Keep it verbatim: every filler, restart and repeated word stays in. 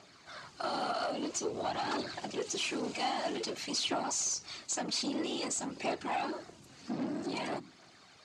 uh, a little water, a little sugar, a little fish sauce, some chili and some pepper. Mm, yeah.